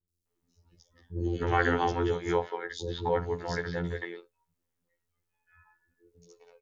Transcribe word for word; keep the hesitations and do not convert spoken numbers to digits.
No matter how much we offered, Scott would not accept the deal.